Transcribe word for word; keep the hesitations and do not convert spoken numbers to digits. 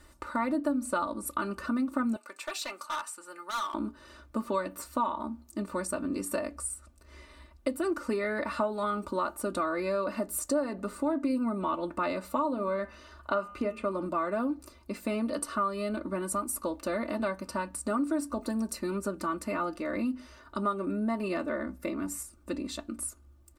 prided themselves on coming from the patrician classes in Rome before its fall in four seventy-six. It's unclear how long Palazzo Dario had stood before being remodeled by a follower of Pietro Lombardo, a famed Italian Renaissance sculptor and architect known for sculpting the tombs of Dante Alighieri, among many other famous Venetians.